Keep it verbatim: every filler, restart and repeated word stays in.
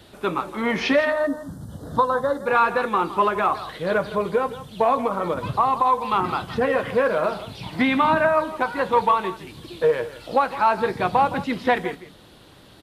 تمام وشين فلقاي برادر مان فلقا خير فلقا باو محمد اه باو محمد شيء خير بيماره وكفيه صوبانجي ايه خود حاضر كباب بچيم سر بير